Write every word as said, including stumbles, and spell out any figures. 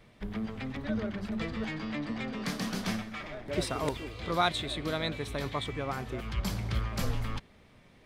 Chissà, oh, provarci sicuramente stai un passo più avanti.